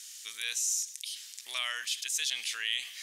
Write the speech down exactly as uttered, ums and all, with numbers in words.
this large decision tree.